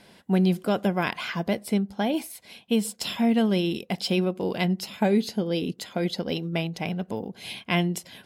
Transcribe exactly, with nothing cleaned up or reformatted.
when you've got the right habits in place, is totally achievable and totally, totally maintainable. And